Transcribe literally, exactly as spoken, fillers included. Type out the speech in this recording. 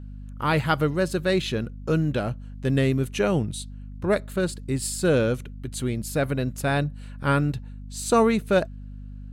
I have a reservation under the name of Jones. Breakfast is served between seven and ten, and sorry for